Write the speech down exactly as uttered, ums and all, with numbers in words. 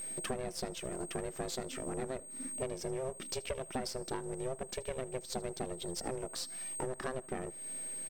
the twentieth century or the twenty-first century, whatever it is, in your particular place and time, with your particular gifts of intelligence and looks, and the kind of parent